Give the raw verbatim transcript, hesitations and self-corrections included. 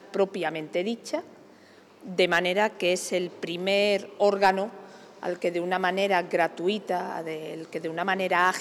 propiamente dicha, de manera que es el primer órgano al que de una manera gratuita, del que de una manera ágil,